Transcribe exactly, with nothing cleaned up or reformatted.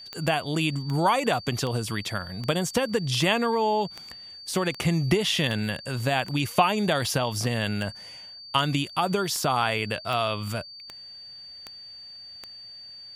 that lead right up until his return, but instead the general sort of condition that we find ourselves in on the other side of